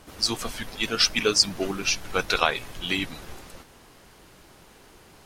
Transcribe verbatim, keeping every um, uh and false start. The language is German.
So verfügt jeder Spieler symbolisch über drei Leben.